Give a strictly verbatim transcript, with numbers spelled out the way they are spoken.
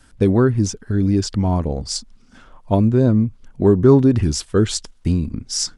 They were his earliest models. On them were builded his first themes.